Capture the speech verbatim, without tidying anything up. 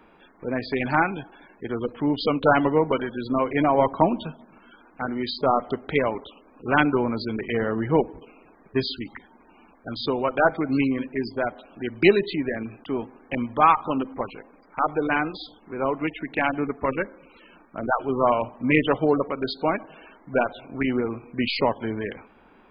When I say in hand, it was approved some time ago, but it is now in our account, and we start to pay out landowners in the area, we hope, this week. And so what that would mean is that the ability then to embark on the project, have the lands without which we can't do the project, and that was our major hold-up at this point, that we will be shortly there.